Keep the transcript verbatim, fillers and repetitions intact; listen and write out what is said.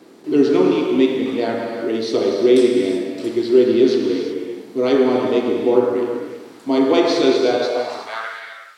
There's no need to make McGaff Rayside great again, because it already is great, but I want to make it more great. My wife says that's not